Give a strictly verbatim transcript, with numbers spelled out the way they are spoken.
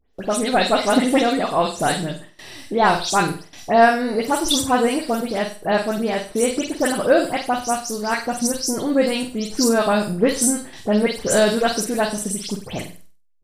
Das ist auf jeden Fall etwas, was mich, glaube ich, auch auszeichnet. Ja, spannend. Ähm, jetzt hast du schon ein paar Dinge von, dich er, äh, von dir erzählt. Gibt es denn noch irgendetwas, was du sagst, das müssten unbedingt die Zuhörer wissen, damit äh, du das Gefühl hast, dass sie dich gut kennen?